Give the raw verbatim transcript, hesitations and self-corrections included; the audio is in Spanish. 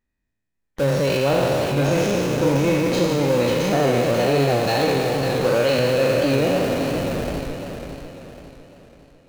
Entonces igual, no sé si como que mucho para mejorar el laboral, mejorar el